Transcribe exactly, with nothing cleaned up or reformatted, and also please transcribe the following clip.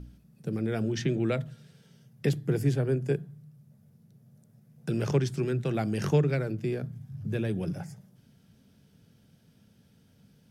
de manera muy singular, es precisamente el mejor instrumento, la mejor garantía de la igualdad.